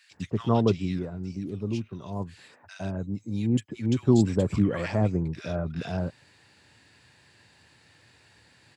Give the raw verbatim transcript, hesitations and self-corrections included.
the technology and the evolution of um, new t- new tools that we are having um, uh,